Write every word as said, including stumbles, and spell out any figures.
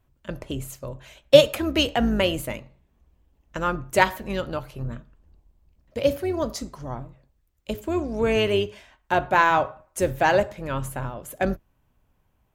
and peaceful. It can be amazing. And I'm definitely not knocking that. But if we want to grow, if we're really about developing ourselves and